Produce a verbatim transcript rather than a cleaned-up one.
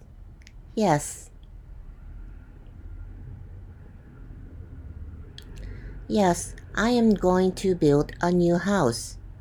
Yes. Yes, I am going to build a new house.